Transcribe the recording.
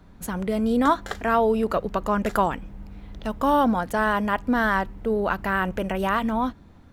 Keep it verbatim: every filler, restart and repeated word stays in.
สามเดือนนี้เนาะเราอยู่กับอุปกรณ์ไปก่อนแล้วก็หมอจะนัดมาดูอาการเป็นระยะเนาะ